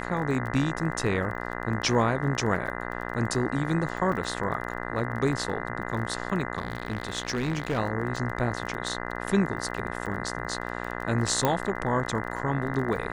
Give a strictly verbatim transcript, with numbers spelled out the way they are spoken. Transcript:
how they beat and tear and drive and drag, until even the hardest rock, like basalt, becomes honeycombed into strange galleries and passages, Fingal's Cave for instance, and the softer parts are crumbled away,